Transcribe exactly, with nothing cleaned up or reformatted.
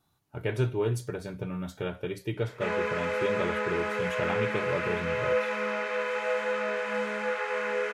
Aquests atuells presenten unes característiques que els diferencien de les produccions ceràmiques d'altres indrets.